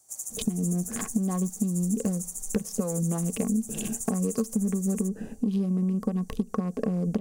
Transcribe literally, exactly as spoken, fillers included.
nalití prsou mlékem. Je to z toho důvodu, že miminko například